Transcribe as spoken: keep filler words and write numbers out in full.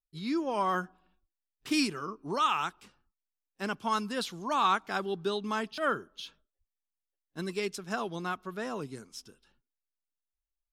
You are Peter, rock, and upon this rock I will build my church, and the gates of hell will not prevail against it.